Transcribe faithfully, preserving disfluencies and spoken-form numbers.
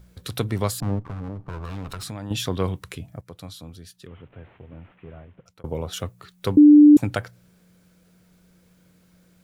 Toto by vlastne nikomu nepovedal, tak som ani išiel do hĺbky a potom som zistil, že to je slovenský raj a to bolo šok. To vlastne tak